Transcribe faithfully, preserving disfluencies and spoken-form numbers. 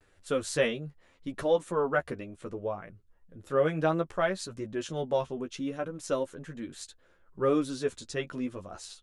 So saying, he called for a reckoning for the wine, and throwing down the price of the additional bottle which he had himself introduced, rose as if to take leave of us.